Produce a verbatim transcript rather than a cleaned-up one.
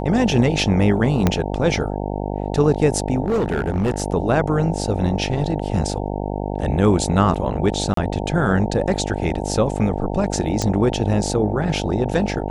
Imagination may range at pleasure, till it gets bewildered amidst the labyrinths of an enchanted castle, and knows not on which side to turn to extricate itself from the perplexities into which it has so rashly adventured.